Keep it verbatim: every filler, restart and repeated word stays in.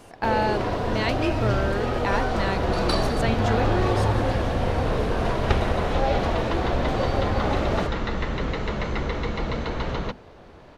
Uh, Maggie Bird at Maggie says I enjoy